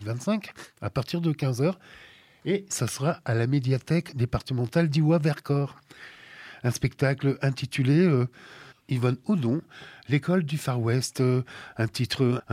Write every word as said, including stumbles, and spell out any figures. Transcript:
vingt-cinq, à partir de quinze heures. Et ça sera à la médiathèque départementale d'Iwa-Vercors. Un spectacle intitulé euh, Yvonne Oudon, l'école du Far West, euh, un titre